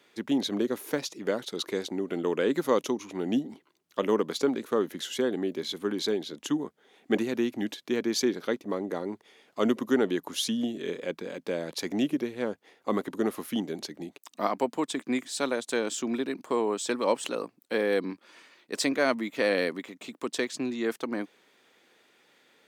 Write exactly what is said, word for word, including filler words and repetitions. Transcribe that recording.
disciplin, som ligger fast i værktøjskassen nu. Den lå der ikke før to tusind og ni, og lå der bestemt ikke før vi fik sociale medier, selvfølgelig i sagens natur. Men det her det er ikke nyt. Det her det er set rigtig mange gange. Og nu begynder vi at kunne sige, at, at der er teknik i det her, og man kan begynde at forfine den teknik. Og apropos teknik, så lad os da zoome lidt ind på selve opslaget. Øhm, jeg tænker, at vi kan, vi kan kigge på teksten lige efter med.